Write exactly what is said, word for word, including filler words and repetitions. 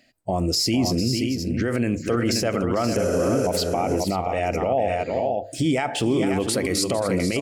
on the season. season. Driven in thirty-seven runs at a runoff spot is not bad at all. He absolutely looks like a star in the making.